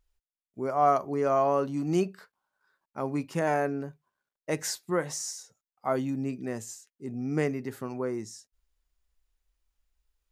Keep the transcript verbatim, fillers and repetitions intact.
We are we are all unique, and we can express our uniqueness in many different ways.